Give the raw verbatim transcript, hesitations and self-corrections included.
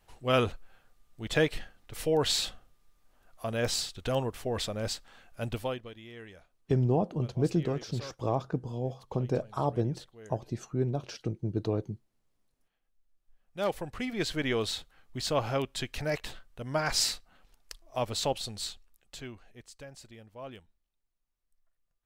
Well, we take the force on S, the downward force on S, and divide by the area. Im nord- und mitteldeutschen Sprachgebrauch konnte Abend auch die frühen Nachtstunden bedeuten. Now, from previous videos, we saw how to connect the mass of a substance to its density and volume.